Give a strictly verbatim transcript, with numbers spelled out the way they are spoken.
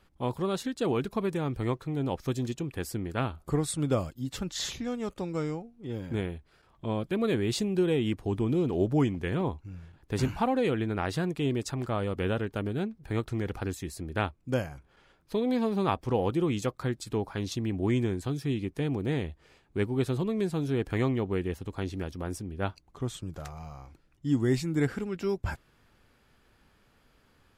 어, 그러나 실제 월드컵에 대한 병역 흉내는 없어진 지 좀 됐습니다. 그렇습니다. 이천칠 년이었던가요? 예. 네. 어, 때문에 외신들의 이 보도는 오보인데요. 음. 대신 팔월에 열리는 아시안게임에 참가하여 메달을 따면은 병역 흉내를 받을 수 있습니다. 네. 손흥민 선수는 앞으로 어디로 이적할지도 관심이 모이는 선수이기 때문에 외국에선 손흥민 선수의 병역 여부에 대해서도 관심이 아주 많습니다. 그렇습니다. 이 외신들의 흐름을 쭉 봤.